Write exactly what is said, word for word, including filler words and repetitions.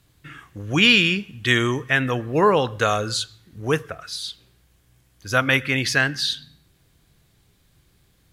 We do, and the world does with us. Does that make any sense?